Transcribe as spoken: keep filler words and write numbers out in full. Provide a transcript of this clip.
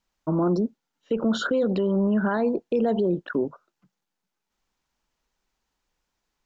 Normandie fait construire des murailles et la vieille tour.